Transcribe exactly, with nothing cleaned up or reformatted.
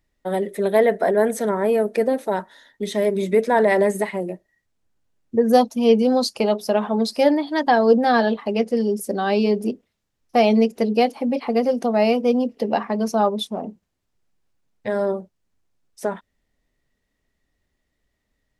غال- في الغالب الوان صناعيه وكده، فمش هي مش بيطلع لألذ حاجه. بالظبط، هي دي مشكلة بصراحة، مشكلة ان احنا تعودنا على الحاجات الصناعية دي، فانك ترجعي تحبي الحاجات الطبيعية تاني بتبقى حاجة صعبة شوية. اه، صح.